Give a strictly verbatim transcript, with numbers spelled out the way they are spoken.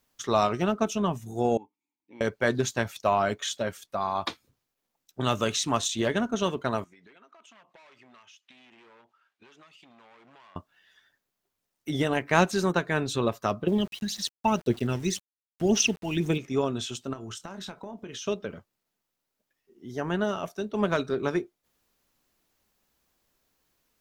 για να κάτσω να βγω πέντε στα επτά, έξι στα επτά, να δω έχει σημασία, για να κάτσω να δω κανένα βίντεο, για να κάτσω να πάω γυμναστήριο, λες να έχει νόημα. Για να κάτσεις να τα κάνεις όλα αυτά, πρέπει να πιάσεις πάτο και να δεις πόσο πολύ βελτιώνεσαι, ώστε να γουστάρεις ακόμα περισσότερα. Για μένα αυτό είναι το μεγαλύτερο, δηλαδή